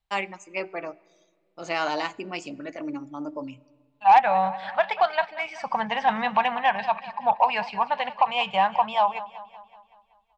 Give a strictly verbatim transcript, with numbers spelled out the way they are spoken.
y no sé qué, pero, o sea, da lástima y siempre le terminamos dando comida. Claro. Aparte, cuando la gente dice esos comentarios, a mí me pone muy nerviosa porque es como, obvio, si vos no tenés comida y te dan comida, obvio.